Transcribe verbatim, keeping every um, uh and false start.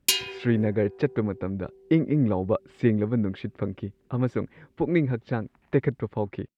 ꯁ꯭ꯔꯤꯅꯒꯔ ꯆꯠꯄ ꯃꯇꯝꯗ ꯏꯪ-ꯏꯪ ꯂꯥꯎꯕ ꯁꯦꯡꯂꯕ ꯅꯨꯡꯁꯤꯠ ꯐꯪꯈꯤ ꯑꯃꯁꯨꯡ ꯄꯨꯛꯅꯤꯡ ꯍꯛꯆꯥꯡ ꯇꯦꯛꯈꯠꯄ ꯐꯥꯎꯈꯤ꯫